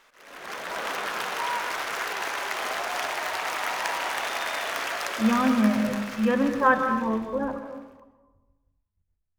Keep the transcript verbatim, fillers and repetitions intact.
Yani yarım saatim olsa